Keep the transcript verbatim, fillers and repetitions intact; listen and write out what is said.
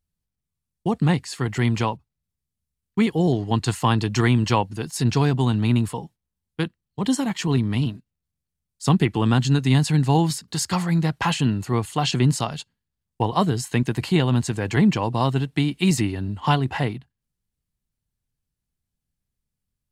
What makes for a dream job? We all want to find a dream job that's enjoyable and meaningful. But what does that actually mean? Some people imagine that the answer involves discovering their passion through a flash of insight, while others think that the key elements of their dream job are that it be easy and highly paid.